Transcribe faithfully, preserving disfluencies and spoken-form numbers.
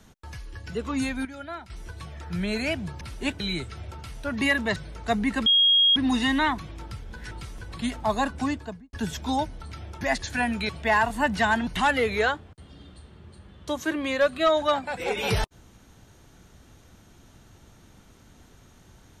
देखो ये वीडियो ना मेरे एक लिए तो डियर बेस्ट, कभी कभी मुझे ना कि अगर कोई कभी तुझको बेस्ट फ्रेंड के प्यार सा जान उठा ले गया तो फिर मेरा क्या होगा।